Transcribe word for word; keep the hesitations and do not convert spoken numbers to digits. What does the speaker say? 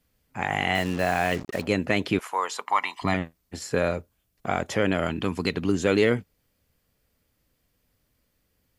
And uh, again, thank you for supporting Clarence uh, uh, Turner. And don't forget the Blues earlier.